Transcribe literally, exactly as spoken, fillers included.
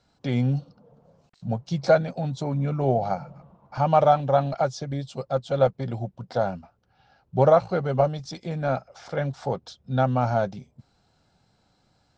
teng mokitlane o ntse o nyoloha ha marangrang a tshebetso a tswela pele ho putlama. Borakgwebo ba metse ena Frankfurt, Namahadi